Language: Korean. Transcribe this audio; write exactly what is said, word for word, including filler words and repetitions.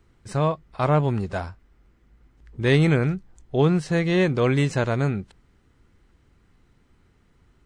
에서 알아봅니다. 냉이는 온 세계에 널리 자라는